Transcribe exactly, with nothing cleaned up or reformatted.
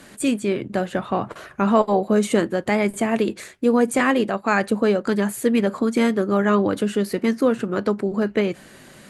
静静的时候，然后我会选择待在家里，因为家里的话就会有更加私密的空间，能够让我就是随便做什么都不会被